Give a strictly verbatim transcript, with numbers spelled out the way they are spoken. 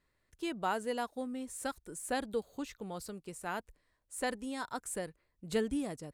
کہ بعض علاقوں میں سخت سرد و خشک موسم کے ساتھ سردیاں اکثر جلدی آ جاتی ہیں۔